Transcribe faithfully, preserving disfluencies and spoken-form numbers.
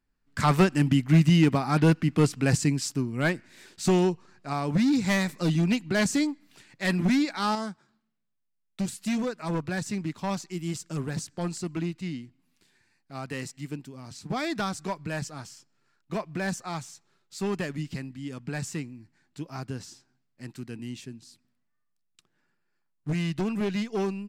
covet and be greedy about other people's blessings too, right? So uh, we have a unique blessing, and we are to steward our blessing because it is a responsibility uh, that is given to us. Why does God bless us? God bless us so that we can be a blessing to others and to the nations. We don't really own